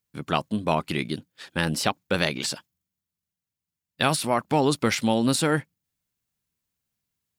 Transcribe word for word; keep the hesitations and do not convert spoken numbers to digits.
platen bak ryggen, med en kjapp bevegelse. Jeg har svart på alle spørsmålene, sir.